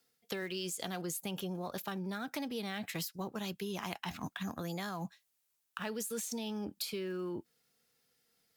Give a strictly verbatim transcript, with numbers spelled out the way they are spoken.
thirties. And I was thinking, well, if I'm not going to be an actress, what would I be? I, I don't, I don't really know. I was listening to